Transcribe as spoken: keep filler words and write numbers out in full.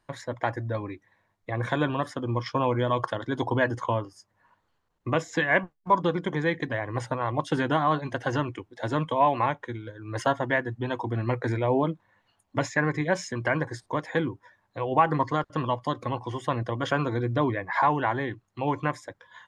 المنافسه بتاعه الدوري، يعني خلى المنافسه بين برشلونه والريال اكتر. اتلتيكو بعدت خالص. بس عيب برضه اتلتيكو زي كده، يعني مثلا ماتش زي ده اه انت اتهزمته اتهزمته اه ومعاك ال- المسافه بعدت بينك وبين المركز الاول. بس يعني ما تيأس، انت عندك سكواد حلو. وبعد ما طلعت من الابطال كمان خصوصا انت ما بقاش عندك غير الدوري، يعني حاول عليه موت نفسك.